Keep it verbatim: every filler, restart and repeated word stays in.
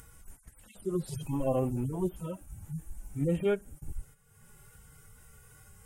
Circular system around the nose are measured